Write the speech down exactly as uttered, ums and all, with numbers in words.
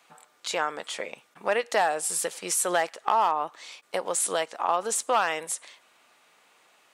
geometry. What it does is if you select all, it will select all the splines